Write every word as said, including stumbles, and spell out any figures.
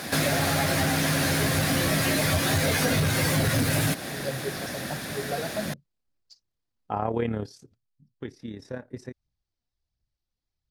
Y ya empiezas a construir la lasaña. Ah, bueno, es- pues sí, esa, esa